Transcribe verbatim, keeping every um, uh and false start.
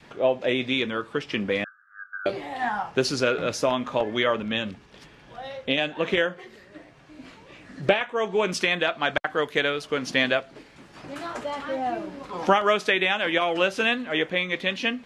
called A D, and they're a Christian band. Yeah. This is a, a song called We Are the Men. And look here. Back row, go ahead and stand up. My back row kiddos, go ahead and stand up. You're not back row. Front row, stay down. Are y'all listening? Are you paying attention?